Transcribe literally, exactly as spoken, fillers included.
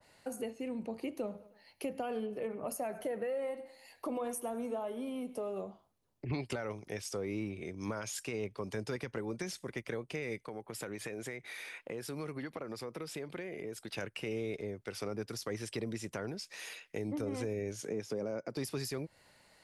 ¿Puedes decir un poquito? ¿Qué tal? Eh, o sea, ¿qué ver? ¿Cómo es la vida ahí y todo? Claro, estoy más que contento de que preguntes porque creo que como costarricense es un orgullo para nosotros siempre escuchar que eh, personas de otros países quieren visitarnos. Ujú. Entonces, estoy a, la- a tu disposición